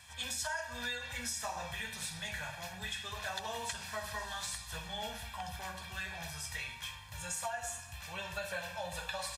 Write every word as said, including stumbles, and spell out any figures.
Inside we will install a Bluetooth microphone which will allow the performance to move comfortably on the stage. The size will depend on the customer.